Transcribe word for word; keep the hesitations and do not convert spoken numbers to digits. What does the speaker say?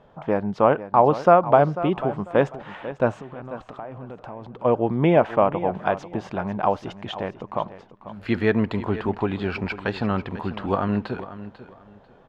werden soll, außer beim Beethovenfest, das sogar noch dreihunderttausend Euro mehr Förderung als bislang in Aussicht gestellt bekommt. Wir werden mit den kulturpolitischen Sprechern und dem Kulturamt